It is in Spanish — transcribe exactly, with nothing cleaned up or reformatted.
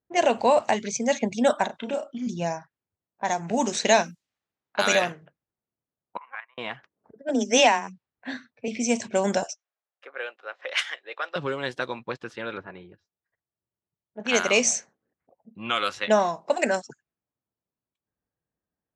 Derrocó al presidente argentino Arturo Illia. Aramburu, ¿será? O A ver, Perón. Onganía. No tengo ni idea. Qué difícil estas preguntas. Qué pregunta tan fea. ¿De cuántos volúmenes está compuesto El Señor de los Anillos? ¿No tiene Ah, tres? No lo sé. No, ¿cómo que no?